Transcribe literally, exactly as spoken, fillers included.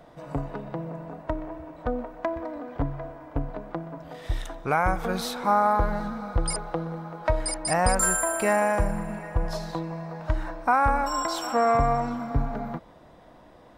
Life is hard as it gets us from